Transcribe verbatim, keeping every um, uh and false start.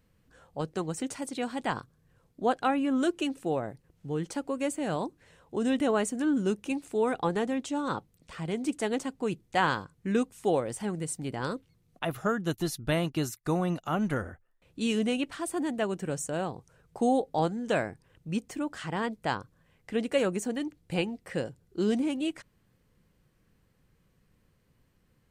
어떤 것을 찾으려 하다. What are you looking for? 뭘 찾고 계세요? 오늘 대화에서는 looking for another job. 다른 직장을 찾고 있다. look for 사용됐습니다. I've heard that this bank is going under. 이 은행이 파산한다고 들었어요. go under, 밑으로 가라앉다. 그러니까 여기서는 뱅크, 은행이